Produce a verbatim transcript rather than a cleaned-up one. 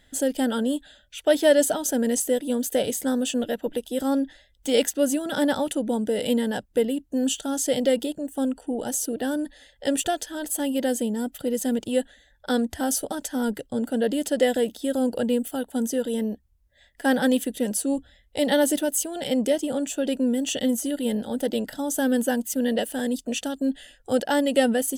Kanani, Sprecher des Außenministeriums der Islamischen Republik Iran, die Explosion einer Autobombe in einer beliebten Straße in der Gegend von Ku as-Sudan im Stadtteil Sayyida Zainab, Friede sei mit ihr, am Tasu'a-Tag und kondolierte der Regierung und dem Volk von Syrien. Kanani fügte hinzu, in einer Situation, in der die unschuldigen Menschen in Syrien unter den grausamen Sanktionen der Vereinigten Staaten und einiger westlicher